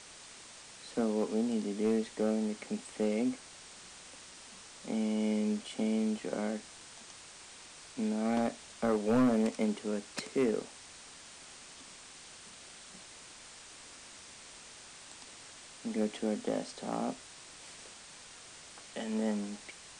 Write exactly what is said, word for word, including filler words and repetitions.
So what we need to do is go into config and change our not our one into a two. And go to our desktop and then